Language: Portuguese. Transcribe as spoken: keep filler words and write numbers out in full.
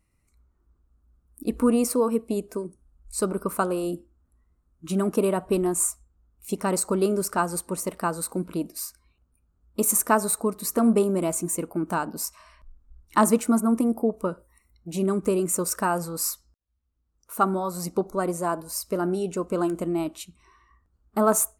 E por isso eu repito sobre o que eu falei, de não querer apenas ficar escolhendo os casos por ser casos compridos. Esses casos curtos também merecem ser contados. As vítimas não têm culpa de não terem seus casos famosos e popularizados pela mídia ou pela internet. Elas